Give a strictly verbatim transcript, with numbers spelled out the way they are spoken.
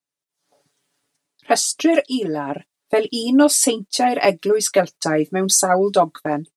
Rhestrir Ilar fel un o seintiau'r Eglwys Geltaidd mewn sawl dogfen.